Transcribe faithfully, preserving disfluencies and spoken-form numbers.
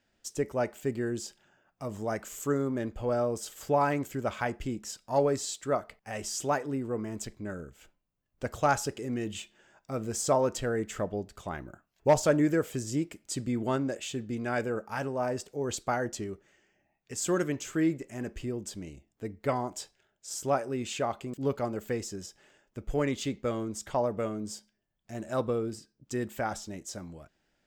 stick-like figures of like Froome and Poels flying through the high peaks always struck a slightly romantic nerve, the classic image of the solitary troubled climber. Whilst I knew their physique to be one that should be neither idolized or aspired to, it sort of intrigued and appealed to me. The gaunt, slightly shocking look on their faces, the pointy cheekbones, collarbones, and elbows did fascinate somewhat.